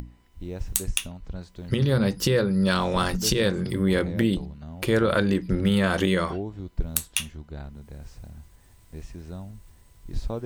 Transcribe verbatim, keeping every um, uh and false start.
Miliona tiel nyawa tiel iuya bi quero alip minha rio. Houve o trânsito em julgado dessa decisão e só